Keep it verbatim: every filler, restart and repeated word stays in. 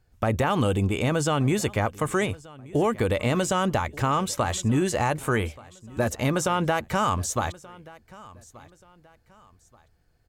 by downloading the Amazon Music app for free or go to amazon.com slash news ad free. That's amazon.com slash